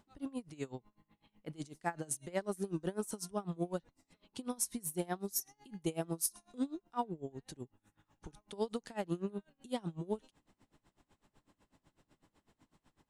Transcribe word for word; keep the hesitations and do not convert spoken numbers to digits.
sempre me deu. É dedicada às belas lembranças do amor que nós fizemos e demos um ao outro, por todo o carinho e amor